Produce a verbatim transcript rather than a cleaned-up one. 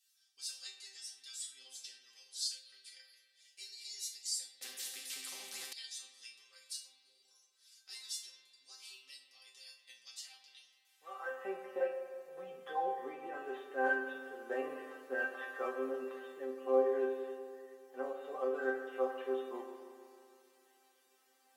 was elected as Industrial's General Secretary. In his acceptance speech, he called the attacks on labor rights a war. I asked him what he meant by that and what's happening. Well, I think that we don't really understand the length that governments, employers, and also other structures will